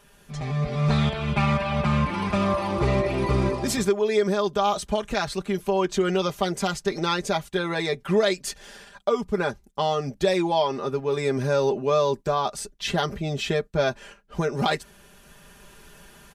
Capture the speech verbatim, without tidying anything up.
This is the William Hill Darts Podcast. Looking forward to another fantastic night after a, a great opener on day one of the William Hill World Darts Championship. Uh, went right...